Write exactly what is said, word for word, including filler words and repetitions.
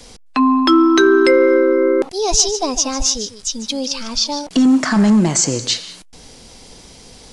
你有新的消息，请注意查收。Incoming message.